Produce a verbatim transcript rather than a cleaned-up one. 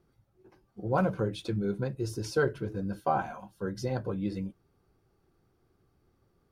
One approach to movement is to search within the file, for example using